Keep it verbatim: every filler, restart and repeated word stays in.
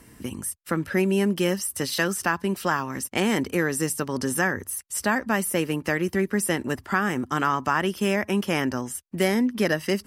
From premium gifts to show-stopping flowers and irresistible desserts, start by saving thirty-three percent with Prime on all body care and candles. Then get a fifty